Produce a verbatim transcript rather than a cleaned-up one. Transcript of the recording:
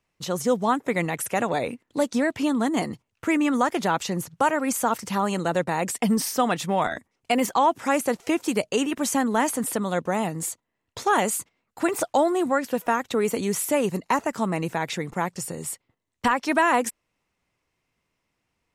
you'll want for your next getaway, like European linen, premium luggage options, buttery soft Italian leather bags, and so much more. And is all priced at fifty to eighty percent less than similar brands. Plus, Quince only works with factories that use safe and ethical manufacturing practices. Pack your bags